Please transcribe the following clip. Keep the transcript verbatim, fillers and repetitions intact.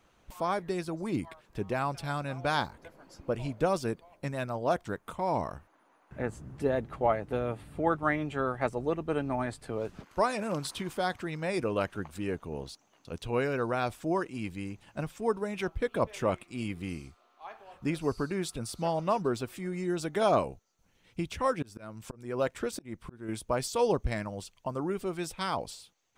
five days a week to downtown and back, but he does it in an electric car. It's dead quiet. The Ford Ranger has a little bit of noise to it. Brian owns two factory-made electric vehicles, a Toyota RAV four E V and a Ford Ranger pickup truck E V. These were produced in small numbers a few years ago. He charges them from the electricity produced by solar panels on the roof of his house.